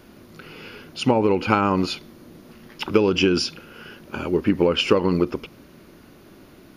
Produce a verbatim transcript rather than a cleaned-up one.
small little towns, villages, uh, where people are struggling with the